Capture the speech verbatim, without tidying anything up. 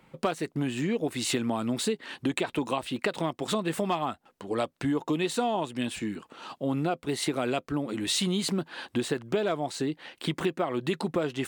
Pas cette mesure, officiellement annoncée, de cartographier quatre-vingts pour cent des fonds marins. Pour la pure connaissance, bien sûr. On appréciera l'aplomb et le cynisme de cette belle avancée qui prépare le découpage des